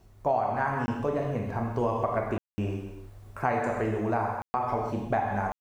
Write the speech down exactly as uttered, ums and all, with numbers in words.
ก่อนหน้านี้ก็ยังเห็นทำตัวปกติใครจะไปรู้ล่ะว่าเขาคิดแบบนั้น